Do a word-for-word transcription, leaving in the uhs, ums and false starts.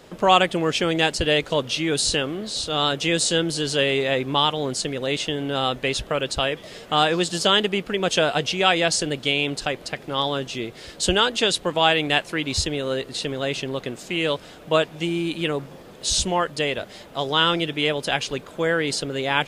Product, and we're showing that today, called GeoSims. Uh, GeoSims is a, a model and simulation uh, based prototype. Uh, it was designed to be pretty much a, a G I S in the game type technology. So not just providing that three D simula simulation look and feel, but the you know smart data, allowing you to be able to actually query some of the